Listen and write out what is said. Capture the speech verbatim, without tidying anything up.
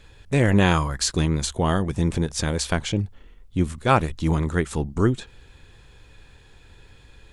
"There now," exclaimed the squire with infinite satisfaction. "You've got it, you ungrateful brute."